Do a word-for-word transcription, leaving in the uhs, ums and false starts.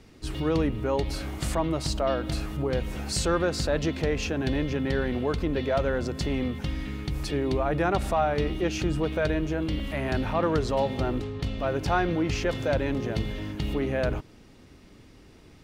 It's really built from the start with service, education, and engineering working together as a team to identify issues with that engine and how to resolve them. By the time we shipped that engine, we had